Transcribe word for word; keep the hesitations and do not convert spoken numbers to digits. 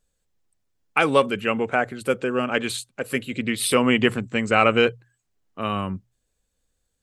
I love the jumbo package that they run. I just I think you could do so many different things out of it. Um,